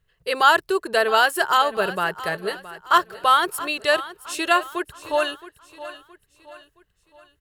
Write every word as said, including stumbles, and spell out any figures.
عمارتُک دروازٕ آو برباد کرنہٕ، اکھ پانٛژ میٹر شُراہ فُٹ کھوٚل۔